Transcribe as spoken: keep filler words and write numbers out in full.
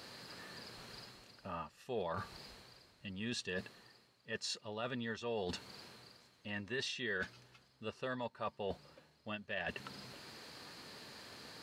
uh, for and used it. It's eleven years old, and this year the thermocouple went bad.